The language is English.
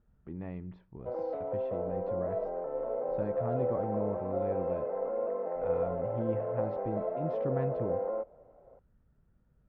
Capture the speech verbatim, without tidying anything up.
be named was officially laid to rest. So it kind of got ignored a little bit. Um, he has been instrumental